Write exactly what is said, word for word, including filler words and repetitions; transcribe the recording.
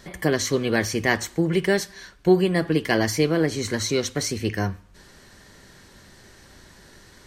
que les universitats públiques puguin aplicar la seva legislació específica.